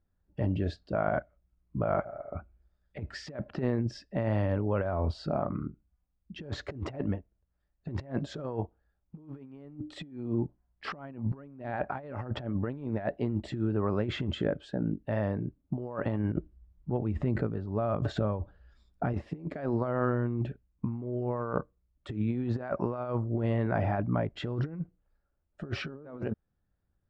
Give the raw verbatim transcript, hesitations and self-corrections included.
and just uh, uh, acceptance, and what else? Um, just contentment. Content. So moving into trying to bring that, I had a hard time bringing that into the relationships and, and more in what we think of as love. So I think I learned more to use that love when I had my children, for sure. That was a